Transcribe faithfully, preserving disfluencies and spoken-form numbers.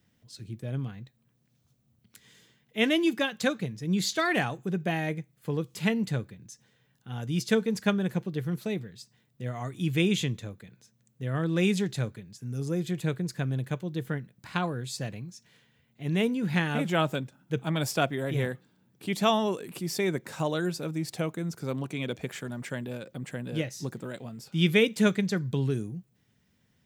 So keep that in mind. And then you've got tokens, and you start out with a bag full of ten tokens. Uh, these tokens come in a couple different flavors. There are evasion tokens. There are laser tokens, and those laser tokens come in a couple different power settings. And then you have... Hey, Jonathan, the, I'm going to stop you right yeah. here. Can you tell? Can you say the colors of these tokens? Because I'm looking at a picture and I'm trying to I'm trying to yes. look at the right ones. The evade tokens are blue.